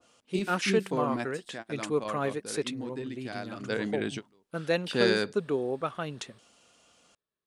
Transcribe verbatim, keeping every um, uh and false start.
He ushered Margaret into a private sitting room leading out of the hall, and then closed the door behind him.